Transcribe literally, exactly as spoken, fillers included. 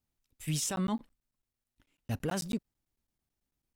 puissamment la place du